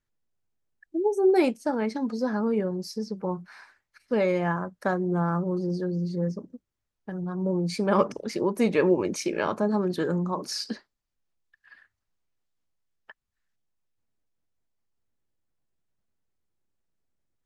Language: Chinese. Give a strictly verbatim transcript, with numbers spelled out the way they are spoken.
那是内脏诶，像不是还会有人吃什么肺啊、肝啊，或者就是一些什么让它莫名其妙的东西，我自己觉得莫名其妙，但他们觉得很好吃。